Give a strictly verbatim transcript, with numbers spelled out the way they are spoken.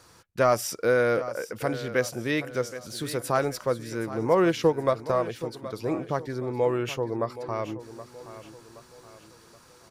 Das, äh, das fand ich den besten Weg, dass Suicide Silence quasi diese Memorial-Show gemacht haben. Ich fand es gut, dass Linkin Park diese Memorial-Show gemacht haben.